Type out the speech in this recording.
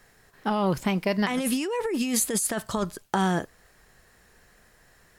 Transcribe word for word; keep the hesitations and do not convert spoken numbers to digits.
Oh, thank goodness. And have you ever used this stuff called uh,